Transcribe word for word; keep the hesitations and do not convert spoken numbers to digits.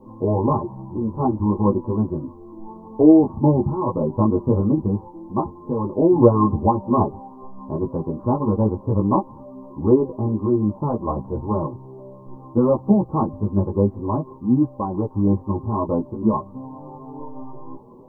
or light in time to avoid a collision. All small powerboats under seven meters must show an all-round white light, and if they can travel at over seven knots, red and green sidelights as well. There are four types of navigation lights used by recreational powerboats and yachts.